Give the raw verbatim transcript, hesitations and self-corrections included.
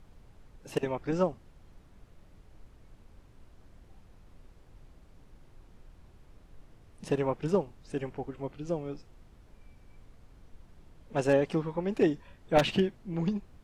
Seria uma prisão. Seria uma prisão. Seria um pouco de uma prisão mesmo. Mas é aquilo que eu comentei. Eu acho que muito